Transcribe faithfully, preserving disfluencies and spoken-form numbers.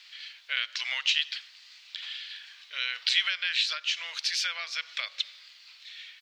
tlumočit. Dříve než začnu, chci se vás zeptat.